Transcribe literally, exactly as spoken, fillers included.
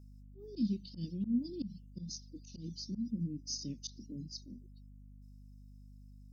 "Why are you carrying money?" asked the tribesman when he had searched the boy's bag.